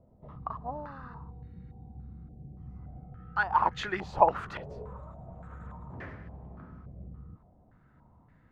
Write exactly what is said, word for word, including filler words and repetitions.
Oh. I actually solved it.